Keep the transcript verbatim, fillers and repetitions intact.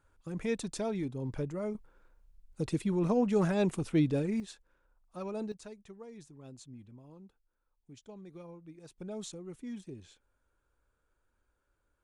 I am here to tell you, Don Pedro, that if you will hold your hand for three days, I will undertake to raise the ransom you demand, which Don Miguel de Espinosa refuses.